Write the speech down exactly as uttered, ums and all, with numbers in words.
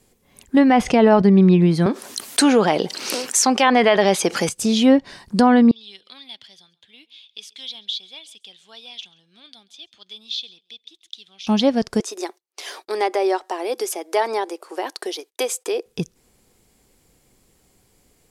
Le masque alors de Mimi Luson, toujours elle. Son carnet d'adresses est prestigieux, dans le milieu on ne la présente plus, et ce que j'aime chez elle, c'est qu'elle voyage dans le monde entier pour dénicher les pépites qui vont changer votre quotidien. On a d'ailleurs parlé de sa dernière découverte que j'ai testée et